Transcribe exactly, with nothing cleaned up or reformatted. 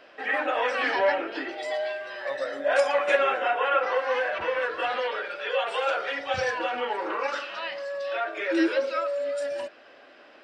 You know what you want to be. É porque nós agora vamos começar no... Eu agora vim para entrar no rush daquele.